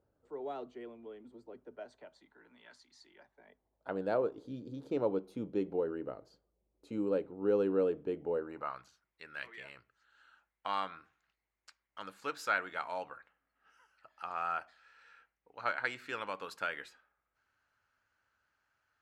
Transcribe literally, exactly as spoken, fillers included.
for a while, Jalen Williams was like the best kept secret in the S E C, I think. I mean, that was he, he came up with two big boy rebounds. Two, like, really, really big boy rebounds in that oh, yeah. game. Um, on the flip side, we got Auburn. Uh, how, how you feeling about those Tigers?